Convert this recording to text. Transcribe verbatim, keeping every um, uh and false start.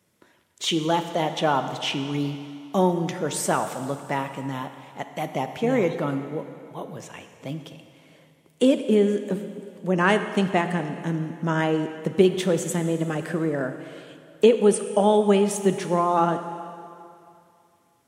She left that job that she re-owned herself and looked back in that at, at that period going, what, what was I thinking? It is, when I think back on, on my the big choices I made in my career, it was always the draw